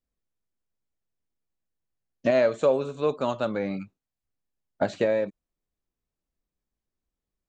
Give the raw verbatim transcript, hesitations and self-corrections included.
É, eu só uso o Flowcão também. Acho que é